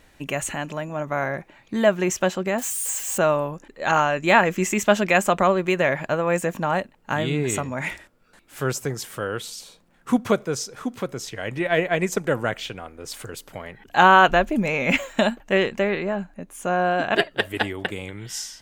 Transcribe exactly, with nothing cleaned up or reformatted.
guest handling one of our lovely special guests. So uh, yeah, if you see special guests, I'll probably be there. Otherwise, if not, I'm yeah. somewhere. First things first. Who put this? Who put this here? I, I, I need some direction on this first point. Uh, that'd be me. there, there. Yeah, it's uh, I don't... video games.